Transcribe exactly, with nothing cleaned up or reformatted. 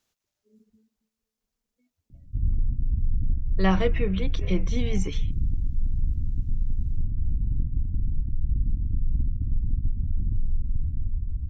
La République est divisée.